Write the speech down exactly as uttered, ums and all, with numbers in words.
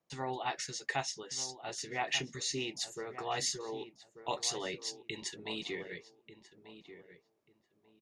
Glycerol acts as a catalyst as the reaction proceeds through a glycerol oxalate intermediary.